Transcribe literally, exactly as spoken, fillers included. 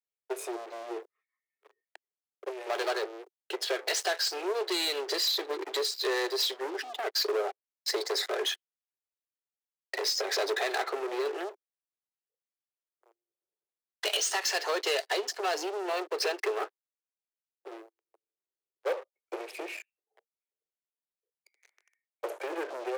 Warte, warte. Gibt es beim S-DAX nur den Distribu Dist äh, Distribution DAX oder sehe ich das falsch? S-DAX, also keinen akkumulierten? Der S-DAX hat heute eins Komma neunundsiebzig Prozent gemacht. Ja, richtig. Was bildet denn der